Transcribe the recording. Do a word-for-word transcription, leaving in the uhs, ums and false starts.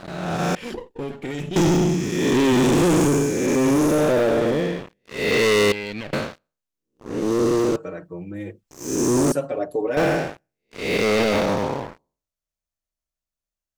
Ok. Eh, no. Para comer. Usa para cobrar. Eh,